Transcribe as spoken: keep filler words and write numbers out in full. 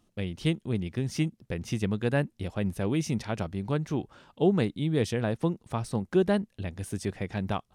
每天为你更新本期节目歌单，也欢迎你在微信查找并关注欧美音乐神人来风，发送歌单两个字就可以看到。